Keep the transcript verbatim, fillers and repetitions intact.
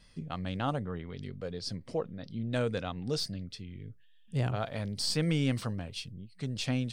I may not agree with you, but it's important that you know that I'm listening to you. Yeah. Uh, and send me information. You can change